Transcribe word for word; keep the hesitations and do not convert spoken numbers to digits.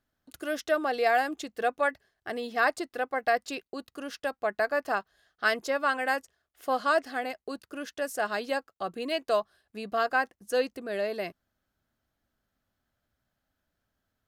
उत्कृश्ट मलयाळम चित्रपट आनी ह्या चित्रपटाची उत्कृश्ट पटकथा हांचे वांगडाच फहाद हाणें उत्कृश्ट सहाय्यक अभिनेतो विभागांत जैत मेळयलें.